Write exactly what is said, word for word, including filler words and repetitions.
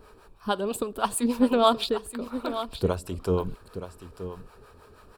Hádam som to asi vymenovala všetko. Ktorá z týchto... Ktorá z týchto